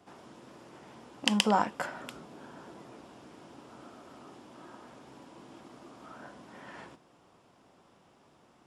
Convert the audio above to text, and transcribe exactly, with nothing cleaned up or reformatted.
and black.